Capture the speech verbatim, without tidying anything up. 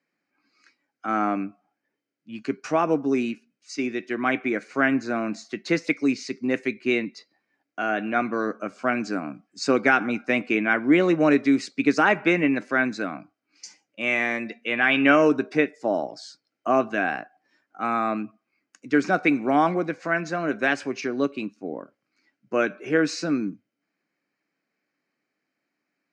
Um, you could probably see that there might be a friend zone, statistically significant uh, number of friend zone. So it got me thinking, I really want to do, because I've been in the friend zone and, and I know the pitfalls of that. Um, there's nothing wrong with the friend zone if that's what you're looking for. But here's some